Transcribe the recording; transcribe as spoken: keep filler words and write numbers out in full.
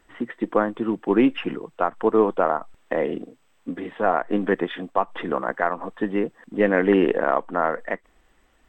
Sixty পয়েন্টের উপরেই ছিল, তারপরেও তারা এই ভিসা ইনভিটেশন পাচ্ছিল না। কারণ হচ্ছে যে জেনারেলি আপনার এক